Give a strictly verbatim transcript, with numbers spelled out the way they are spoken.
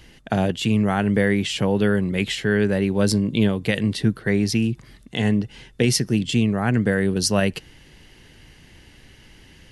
uh, Gene Roddenberry's shoulder and make sure that he wasn't, you know, getting too crazy. And basically Gene Roddenberry was like,